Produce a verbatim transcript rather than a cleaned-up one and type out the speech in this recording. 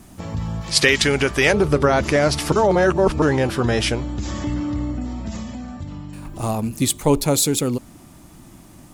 Stay tuned at the end of the broadcast for more boring information. Um, these protesters are